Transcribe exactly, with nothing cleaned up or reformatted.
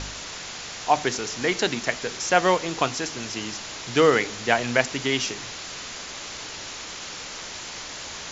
Officers later detected several inconsistencies during their investigation.